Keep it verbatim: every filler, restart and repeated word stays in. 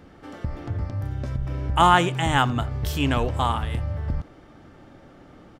I am Kino Eye.